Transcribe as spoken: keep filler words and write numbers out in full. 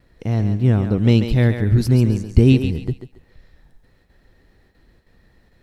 And, you know, the main character, whose name is David,